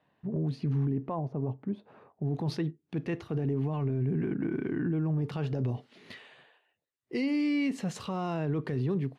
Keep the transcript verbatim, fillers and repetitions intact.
ou si vous voulez pas en savoir plus, on vous conseille peut-être d'aller voir le, le, le, le long métrage d'abord. Et ça sera l'occasion du coup